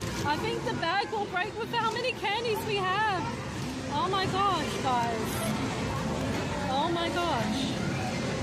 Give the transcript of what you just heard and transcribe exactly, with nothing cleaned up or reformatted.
I think the bag will break with how many candies we have. Oh my gosh, guys. Oh my gosh.